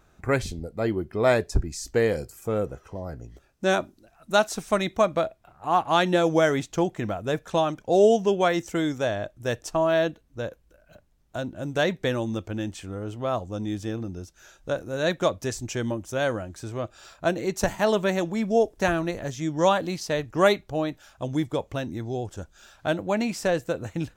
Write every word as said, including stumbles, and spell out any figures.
impression that they were glad to be spared further climbing. Now, that's a funny point, but I, I know where he's talking about. They've climbed all the way through there. They're tired, they're, and, and they've been on the peninsula as well, the New Zealanders. They've got dysentery amongst their ranks as well. And it's a hell of a hill. We walked down it, as you rightly said, great point, and we've got plenty of water. And when he says that they